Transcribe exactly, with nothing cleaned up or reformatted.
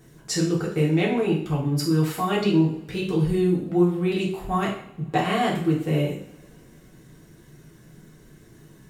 to look at their memory problems, we were finding people who were really quite bad with their